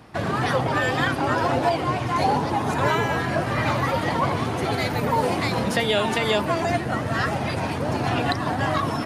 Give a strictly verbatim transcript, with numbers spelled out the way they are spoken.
Xe vô, xe vô.